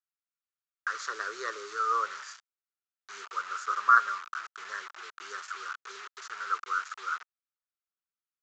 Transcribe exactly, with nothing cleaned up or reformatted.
A ella la vida le dio dones y cuando su hermano al final le pide ayuda, él, ella no lo puede ayudar.